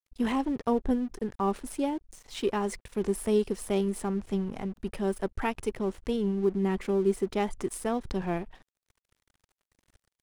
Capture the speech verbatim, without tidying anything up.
You haven't opened an office yet? She asked for the sake of saying something and because a practical thing would naturally suggest itself to her.